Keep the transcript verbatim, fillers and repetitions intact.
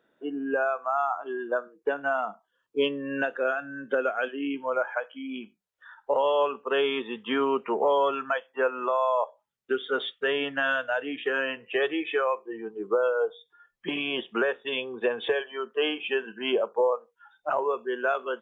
إلا ما علمتنا إنك أنت العليم الحكيم. All praise is due to Almighty Allah, the sustainer, nourisher and cherisher of the universe. Peace, blessings and salutations be upon our beloved